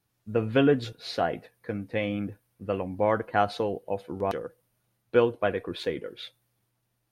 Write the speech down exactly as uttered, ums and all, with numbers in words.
The village site contained the Lombard castle of Roger, built by the Crusaders.